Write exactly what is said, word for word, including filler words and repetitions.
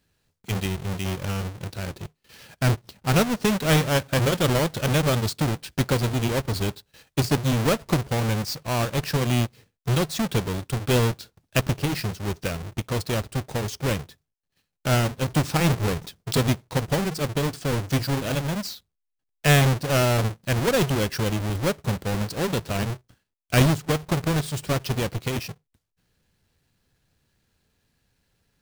in the in the um, entirety. Um, another thing I, I, I heard a lot, I never understood, because I do the opposite, is that the web components are actually not suitable to build applications with them because they are too coarse-grained um, and too fine-grained. So the components are built for visual elements, and um, and what I do actually with web components all the time, I use web components to structure the application.